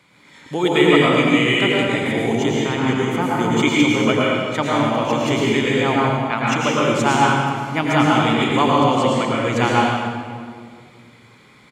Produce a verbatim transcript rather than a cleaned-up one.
Bộ Y tế và kiến nghị các tỉnh thành phố triển khai nhiều biện pháp điều trị cho người bệnh, trong đó có chương trình lên theo khám chữa bệnh từ xa nhằm giảm tỷ lệ tử vong do dịch bệnh gây ra.